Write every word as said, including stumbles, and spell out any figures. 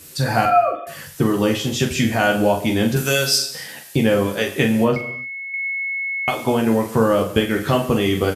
to have the relationships you had walking into this, you know, and was not going to work for a bigger company, but